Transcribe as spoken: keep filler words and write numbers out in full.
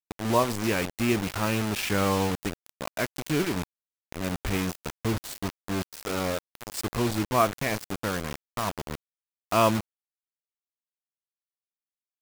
loves the idea behind the show, thinks it's well executed, and then pays the host of this uh, supposed podcast a very nice compliment. Um,